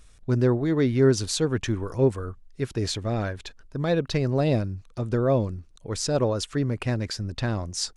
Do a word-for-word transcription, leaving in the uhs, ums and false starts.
When their weary years of servitude were over, if they survived, they might obtain land of their own or settle as free mechanics in the towns.